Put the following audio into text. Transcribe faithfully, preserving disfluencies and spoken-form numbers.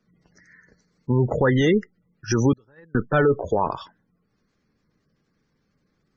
Vous croyez ? Je voudrais ne pas le croire.